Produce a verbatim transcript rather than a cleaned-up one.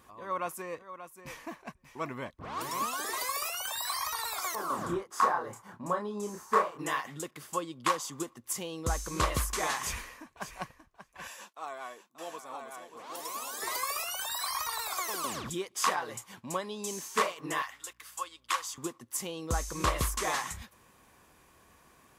You heard what I said? You heard what I said? Run it back. Get Charlie, money in the fat knot. Looking for your girl, she with the team like a mascot. Alright, one was a homicide. Get Charlie, money in the fat knot. Looking for your girl, she with the team like a mascot.